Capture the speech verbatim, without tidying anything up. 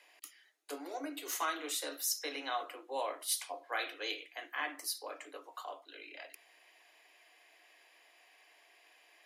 The moment you find yourself spelling out a word, stop right away and add this word to the vocabulary area.